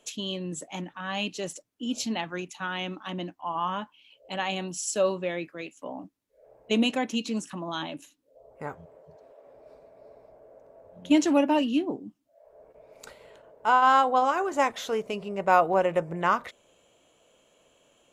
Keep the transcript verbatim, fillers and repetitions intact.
teens. And I just, each and every time I'm in awe, and I am so very grateful. They make our teachings come alive. Yeah. Cantor, what about you? Uh, well, I was actually thinking about what an obnoxious